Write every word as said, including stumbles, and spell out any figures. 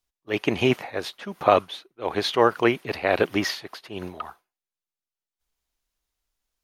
Lakenheath has two pubs, though historically it had at least sixteen more.